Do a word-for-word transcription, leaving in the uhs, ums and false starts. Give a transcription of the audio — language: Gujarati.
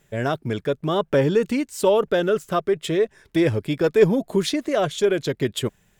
રહેણાંક મિલકતમાં પહેલેથી જ સૌર પેનલ સ્થાપિત છે, તે હકીકતે હું ખુશીથી આશ્ચર્યચકિત છું.